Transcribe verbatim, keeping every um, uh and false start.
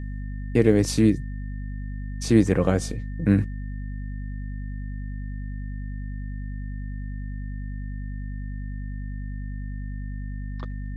여름에 집이 집이 들어가지. 응.